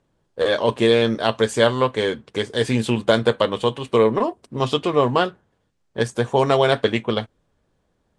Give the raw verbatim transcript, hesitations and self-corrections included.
eh, o quieren apreciarlo que, que es, es insultante para nosotros, pero no, nosotros normal. Este fue una buena película.